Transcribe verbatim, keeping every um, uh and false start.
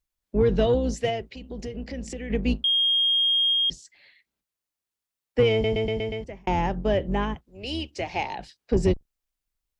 were those that people didn't consider to be to have, but not need to have positions